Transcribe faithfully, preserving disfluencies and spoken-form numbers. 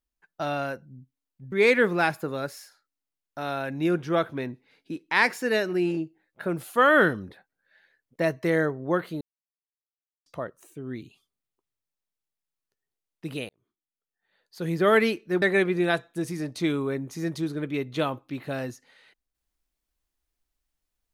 Uh, creator of Last of Us, uh, Neil Druckmann, he accidentally confirmed that they're working on part three, the game. So he's already, they're going to be doing that the season two, and season two is going to be a jump because